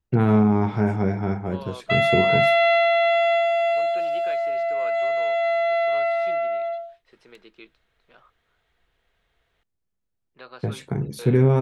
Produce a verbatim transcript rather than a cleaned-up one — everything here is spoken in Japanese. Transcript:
ああ、はいはいはいはい。もう確かにそうかもし本当に理解してる人はどの、もうその瞬時に説明できる。いや、だかられない。そういう、確かに。それは